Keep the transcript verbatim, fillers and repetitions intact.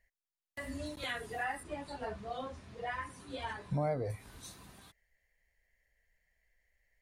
Niñas, gracias a las dos, gracias. Nueve.